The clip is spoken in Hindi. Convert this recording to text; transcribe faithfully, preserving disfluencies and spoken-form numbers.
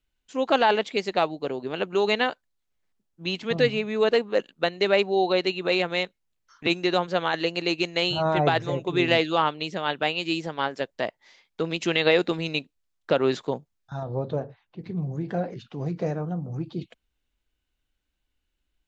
दूसरों का लालच कैसे काबू करोगे? मतलब लोग है ना, बीच में तो ये हाँ भी हुआ था कि बंदे भाई वो हो गए थे कि भाई हमें रिंग दे दो हम संभाल लेंगे, लेकिन नहीं, फिर हाँ बाद में उनको भी एग्जैक्टली। रियलाइज हुआ हम नहीं संभाल पाएंगे, यही संभाल सकता है, तुम ही चुने गए हो, तुम ही नि- करो इसको। हाँ वो तो है, क्योंकि मूवी का स्टोरी कह रहा हूँ ना, मूवी की